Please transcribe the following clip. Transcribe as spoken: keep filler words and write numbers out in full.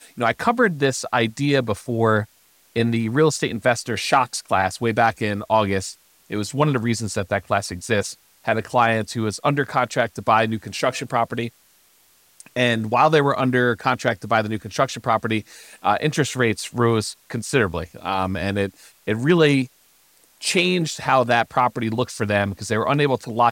You know, I covered this idea before in the Real Estate Investor Shocks class way back in August. It was one of the reasons that that class exists. Had a client who was under contract to buy a new construction property. And while they were under contract to buy the new construction property, uh, interest rates rose considerably. Um, and it it really changed how that property looked for them because they were unable to lock